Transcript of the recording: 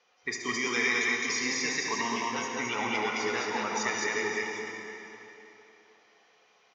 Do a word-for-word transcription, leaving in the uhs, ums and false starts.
Estudió Derecho y Ciencias Económicas en la Universidad Comercial de Deusto.